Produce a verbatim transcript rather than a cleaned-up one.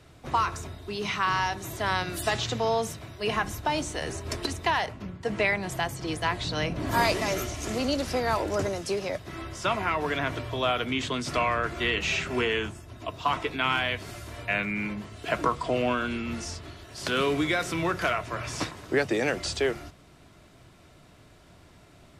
Box. We have some vegetables. We have spices. Just got the bare necessities, actually. All right, guys, we need to figure out what we're gonna do here. Somehow we're gonna have to pull out a Michelin star dish with a pocket knife and peppercorns. So we got some work cut out for us. We got the innards, too.